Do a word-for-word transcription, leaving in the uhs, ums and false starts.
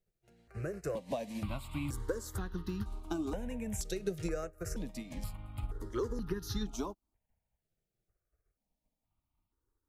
Mentored by the industry's best faculty and learning in state-of-the-art facilities, Global gets you job